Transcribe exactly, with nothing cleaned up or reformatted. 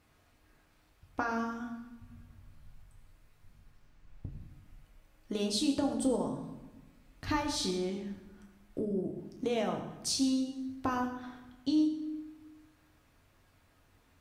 八，连续动作，开始，五、六、七、八，一。